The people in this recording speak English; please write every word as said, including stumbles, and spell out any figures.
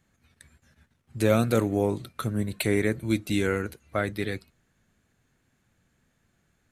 The underworld communicated with the earth by direct